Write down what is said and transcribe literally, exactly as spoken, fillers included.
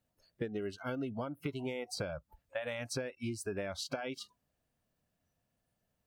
then there is only one fitting answer. That answer is that our state